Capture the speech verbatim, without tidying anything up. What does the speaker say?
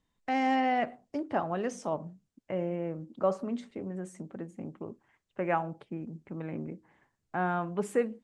É, então, olha só, é, gosto muito de filmes assim, por exemplo, vou pegar um que, que eu me lembre. Ah, você